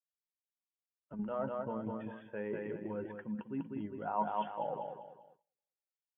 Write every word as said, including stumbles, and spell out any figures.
I'm not going to say it was completely Ralph's fault.